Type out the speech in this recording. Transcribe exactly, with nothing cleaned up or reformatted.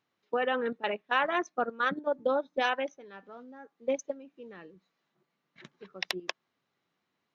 Fueron emparejadas formando dos llaves en la ronda de semifinales.